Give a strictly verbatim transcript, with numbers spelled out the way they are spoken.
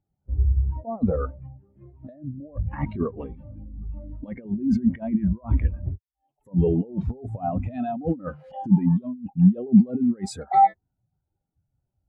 farther, and more accurately, like a laser-guided rocket, from the low-profile Can-Am owner to the young, yellow-blooded racer.